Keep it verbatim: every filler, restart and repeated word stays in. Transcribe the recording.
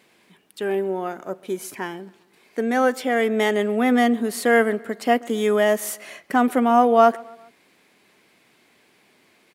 during war or peacetime. The military men and women who serve and protect the U S come from all walks